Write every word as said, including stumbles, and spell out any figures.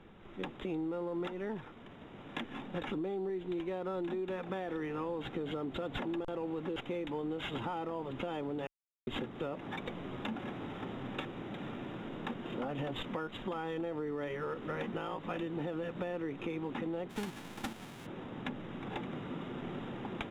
fifteen millimeter. That's the main reason you got to undo that battery, though, is because I'm touching metal with this cable, and this is hot all the time when that is hooked up. I'd have sparks flying everywhere right now if I didn't have that battery cable connected.